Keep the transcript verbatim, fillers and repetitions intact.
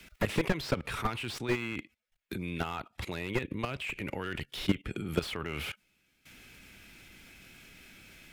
I think I'm subconsciously not playing it much in order to keep the sort of